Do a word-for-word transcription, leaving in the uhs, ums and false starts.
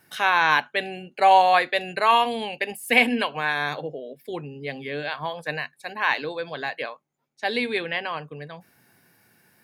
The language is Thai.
ขาดเป็นรอยเป็นร่องเป็นเส้นออกมาโอ้โฮฝุ่นอย่างเยอะอะห้องฉันน่ะฉันถ่ายรูปไว้หมดแล้วเดี๋ยวฉันรีวิวแน่นอนคุณไม่ต้อง